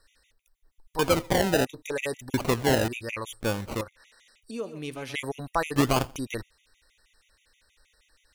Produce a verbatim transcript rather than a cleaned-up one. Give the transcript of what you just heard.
poter prendere tutte le Red Bull che vuoi nello sponsor. Io mi facevo un paio di partite